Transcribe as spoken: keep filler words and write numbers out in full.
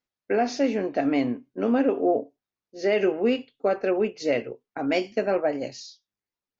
Plaça Ajuntament, número u, zero vuit quatre vuit zero, Ametlla del Vallès.